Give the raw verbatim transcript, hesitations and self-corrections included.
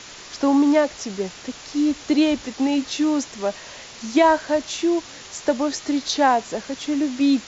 что у меня к тебе такие трепетные чувства. Я хочу с тобой встречаться, хочу любить